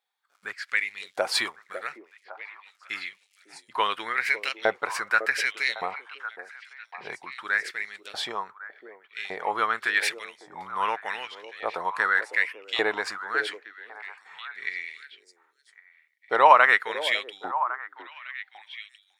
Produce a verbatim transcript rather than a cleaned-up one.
de experimentación, ¿verdad? Y, y cuando tú me presentaste, me presentaste ese tema de cultura de experimentación, eh, obviamente yo decía, bueno, no lo conozco, no tengo que ver qué quiere decir con eso. Eh, pero ahora que he conocido tu,